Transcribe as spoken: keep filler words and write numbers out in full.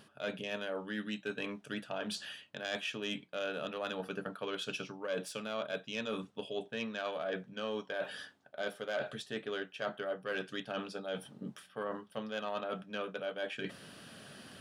again. I reread the thing three times, and I actually uh, underline it with a different color, such as red. So now at the end of the whole thing, now I know that uh, for that particular chapter, I've read it three times, and I've from from then on, I know that I've actually